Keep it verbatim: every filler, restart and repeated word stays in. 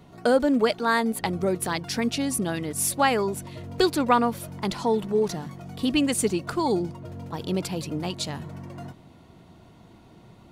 Urban wetlands and roadside trenches, known as swales, filter runoff and hold water, keeping the city cool by imitating nature.